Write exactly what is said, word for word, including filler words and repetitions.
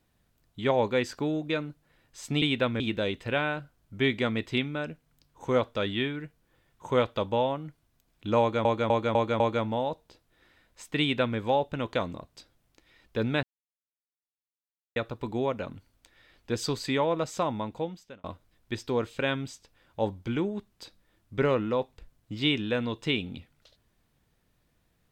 Jaga i skogen, snida med ida i trä, bygga med timmer, sköta djur, sköta barn, laga, laga, laga, laga, laga mat, strida med vapen och annat. Den mest äta på gården. De sociala sammankomsterna består främst av blot, bröllop, gillen och ting.